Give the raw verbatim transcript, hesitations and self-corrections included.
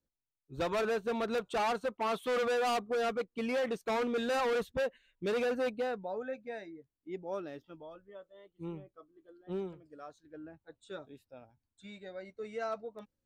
जबरदस्त है, मतलब चार से पांच सौ रुपए का आपको यहाँ पे क्लियर डिस्काउंट मिल रहा है। और इस पे मेरे ख्याल से क्या है, बाउल है, क्या है ये ये बॉल है, इसमें बॉल भी आते हैं, किसी में कप निकल रहे हैं, किसी में गिलास निकल रहे हैं। अच्छा, तो इस तरह। ठीक है भाई, तो ये आपको